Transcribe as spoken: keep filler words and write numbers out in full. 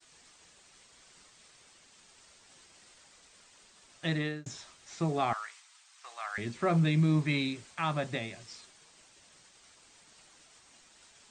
It is Solari. Solari. It's from the movie Amadeus.